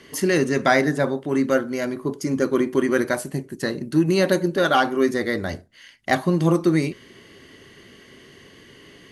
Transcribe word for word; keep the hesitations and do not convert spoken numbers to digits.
ছিলে যে বাইরে যাব পরিবার নিয়ে, আমি খুব চিন্তা করি, পরিবারের কাছে থাকতে চাই, দুনিয়াটা কিন্তু আর আগের ওই জায়গায় নাই। এখন ধরো তুমি